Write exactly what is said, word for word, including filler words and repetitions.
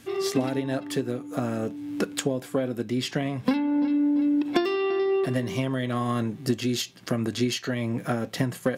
sliding up to the, uh, the twelfth fret of the D string, and then hammering on the G from the G string uh, tenth fret